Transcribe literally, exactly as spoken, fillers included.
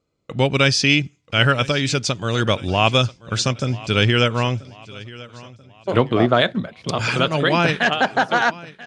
What would I see? I heard. I thought you said something earlier about lava or something. Did I hear that wrong? Did I hear that wrong? I don't believe I ever mentioned lava. I don't know why.